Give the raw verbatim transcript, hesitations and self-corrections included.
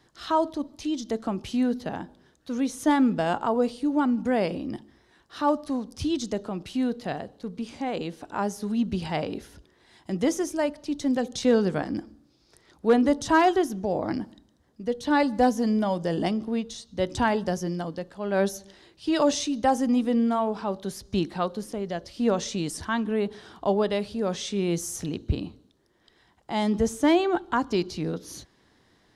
how to teach the computer to resemble our human brain, how to teach the computer to behave as we behave. And this is like teaching the children. When the child is born, the child doesn't know the language, the child doesn't know the colors, he or she doesn't even know how to speak, how to say that he or she is hungry or whether he or she is sleepy. And the same attitudes